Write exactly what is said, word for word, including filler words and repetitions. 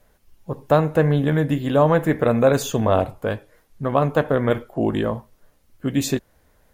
ottanta milioni di chilometri per andare su Marte, novanta per Mercurio, più di